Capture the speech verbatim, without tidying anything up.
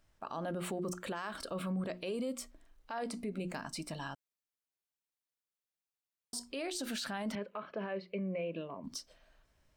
waar Anne bijvoorbeeld klaagt over moeder Edith, uit de publicatie te laten. Als eerste verschijnt Het Achterhuis in Nederland.